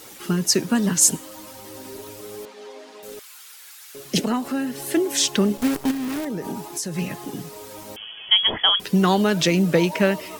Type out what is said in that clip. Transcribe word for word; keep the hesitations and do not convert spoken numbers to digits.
zu überlassen. Ich brauche fünf Stunden, um Merlin zu werden. Norma Jane Baker